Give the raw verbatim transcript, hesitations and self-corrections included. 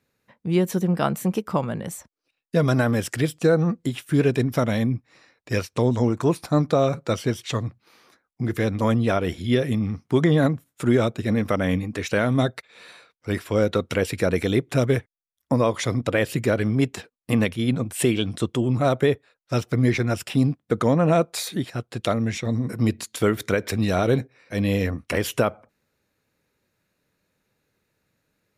wie er zu dem Ganzen gekommen ist. Ja, mein Name ist Christian. Ich führe den Verein der Stonehole Ghost Hunter. Das ist schon ungefähr neun Jahre hier in Burgenland. Früher hatte ich einen Verein in der Steiermark, weil ich vorher dort dreißig Jahre gelebt habe und auch schon dreißig Jahre mit Energien und Seelen zu tun habe, was bei mir schon als Kind begonnen hat. Ich hatte damals schon mit zwölf, dreizehn Jahren eine Geister